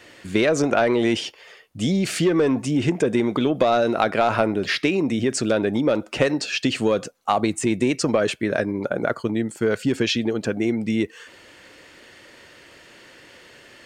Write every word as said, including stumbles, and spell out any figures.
Wer sind eigentlich die Firmen, die hinter dem globalen Agrarhandel stehen, die hierzulande niemand kennt? Stichwort A B C D zum Beispiel, ein, ein Akronym für vier verschiedene Unternehmen, die